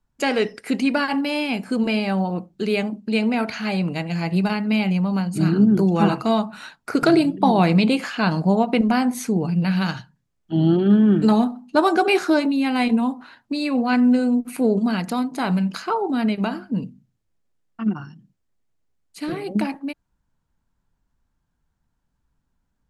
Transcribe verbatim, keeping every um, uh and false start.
ใช่เลยคือที่บ้านแม่คือแมวเลี้ยงเลี้ยงแมวไทยเหมือนกันนะคะที่บ้านแม่เลี้ยงประมาณอืสามมตัวค่ะแล้วก็คืออืก็เลี้ยงปล่อยมไม่ได้ขังเพราะว่าเป็นบ้านสวนนะคะอืมเนาะแล้วมันก็ไม่เคยมีอะไรเนาะมีอยู่วันหนึ่งฝูงหมาจรจัดมันเข้ามาในบ้านค่ะใช่โอ้กัดแมว